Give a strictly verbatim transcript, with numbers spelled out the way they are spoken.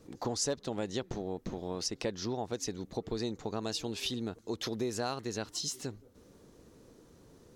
concept, on va dire, pour, pour ces quatre jours, en fait, c'est de vous proposer une programmation de films autour des arts, des artistes,